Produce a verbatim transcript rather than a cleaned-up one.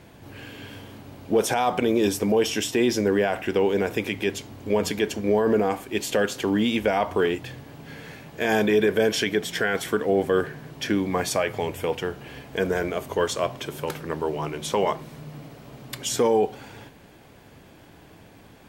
What's happening is the moisture stays in the reactor though, and I think it gets, once it gets warm enough, it starts to re-evaporate, and it eventually gets transferred over to my cyclone filter, and then of course up to filter number one and so on. So